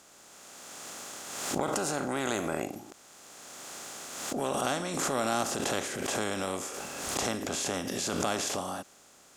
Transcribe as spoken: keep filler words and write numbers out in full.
What does that really mean? Well, aiming for an after-tax return of ten percent is a baseline.